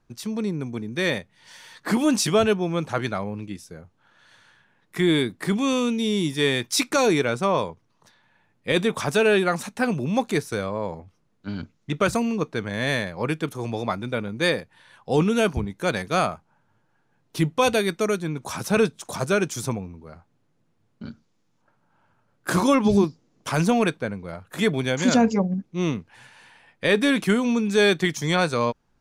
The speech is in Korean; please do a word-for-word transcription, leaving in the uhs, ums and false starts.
친분이 있는 분인데 그분 집안을 보면 답이 나오는 게 있어요. 그 그분이 이제 치과의라서 애들 과자랑 사탕을 못 먹게 했어요. 음. 이빨 썩는 것 때문에 어릴 때부터 그거 먹으면 안 된다는데 어느 날 보니까 내가 길바닥에 떨어지는 과자를 과자를 주워 먹는 거야. 음. 그걸 보고 반성을 했다는 거야. 그게 뭐냐면 부작용. 음, 애들 교육 문제 되게 중요하죠.